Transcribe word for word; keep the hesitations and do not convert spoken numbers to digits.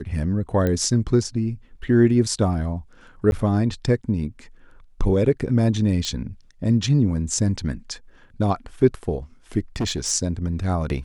hymn requires simplicity, purity of style, refined technique, poetic imagination, and genuine sentiment, not fitful, fictitious sentimentality.